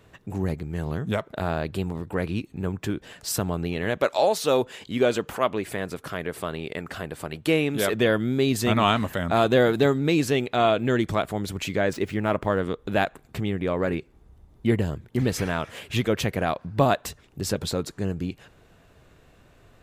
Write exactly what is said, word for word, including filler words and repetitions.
Greg Miller. Yep. Uh, Game Over Greggy, known to some on the internet. But also, you guys are probably fans of Kind of Funny and Kind of Funny Games. Yep. They're amazing. I know, I'm a fan. Uh, they're, they're amazing uh, nerdy platforms, which you guys, if you're not a part of that community already, you're dumb. You're missing out. You should go check it out. But this episode's going to be